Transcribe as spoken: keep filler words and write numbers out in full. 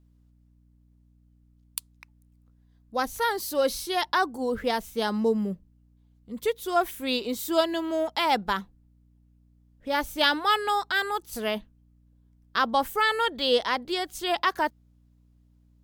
Wasan nsuohye agu hweaseammɔ mu. Ntutuo firi nsuo no mu ɛreba. Hweaseammɔ no ano trɛ. Abɔfra no de adeɛ tire aka